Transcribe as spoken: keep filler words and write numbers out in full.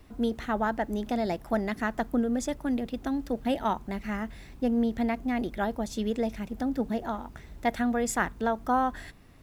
มีภาวะแบบนี้กันหลายๆคนนะคะแต่คุณนุชไม่ใช่คนเดียวที่ต้องถูกให้ออกนะคะยังมีพนักงานอีกร้อยกว่าชีวิตเลยค่ะที่ต้องถูกให้ออกแต่ทางบริษัทเราก็